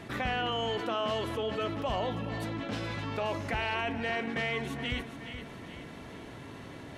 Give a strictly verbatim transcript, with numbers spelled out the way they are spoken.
Geld al zonder band, toch kan een mens niet